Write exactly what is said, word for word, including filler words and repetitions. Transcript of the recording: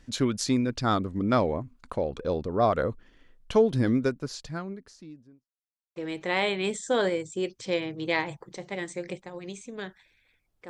who had seen the town of Manoa, called El Dorado, told him that this town exceeds in Que me traen eso de decir, che, mira, escucha esta canción que está buenísima.